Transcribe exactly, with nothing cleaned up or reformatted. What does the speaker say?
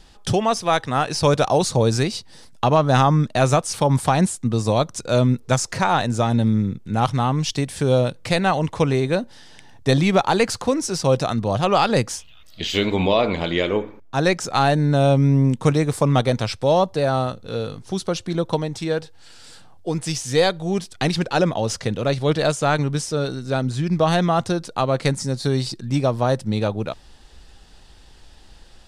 Thomas Wagner ist heute aushäusig, aber wir haben Ersatz vom Feinsten besorgt. Das K in seinem Nachnamen steht für Kenner und Kollege. Der liebe Alex Kunz ist heute an Bord. Hallo Alex. Schönen guten Morgen, hallihallo. Alex, ein ähm, Kollege von Magenta Sport, der äh, Fußballspiele kommentiert und sich sehr gut eigentlich mit allem auskennt, oder? Ich wollte erst sagen, du bist äh, im Süden beheimatet, aber kennst dich natürlich ligaweit mega gut.